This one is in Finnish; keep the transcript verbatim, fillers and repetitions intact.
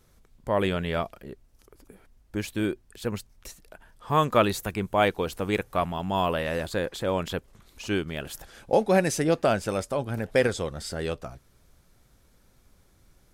paljon ja pystyy semmoista hankalistakin paikoista virkkaamaan maaleja ja se, se on se syy mielestä. Onko hänessä jotain sellaista, onko hänen persoonassaan jotain?